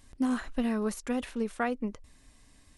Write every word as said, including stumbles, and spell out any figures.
No, but I was dreadfully frightened.